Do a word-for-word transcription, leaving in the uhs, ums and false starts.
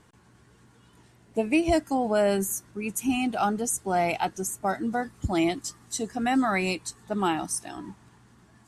The vehicle was retained on display at the Spartanburg plant to commemorate the milestone.